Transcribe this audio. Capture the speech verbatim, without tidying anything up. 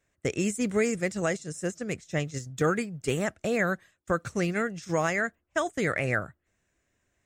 The Easy Breathe ventilation system exchanges dirty, damp air for cleaner, drier, healthier air.